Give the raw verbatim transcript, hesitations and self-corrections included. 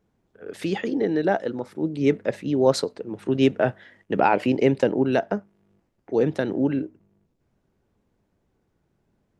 في حين ان لا، المفروض يبقى في وسط، المفروض يبقى نبقى عارفين امتى نقول لا وامتى نقول.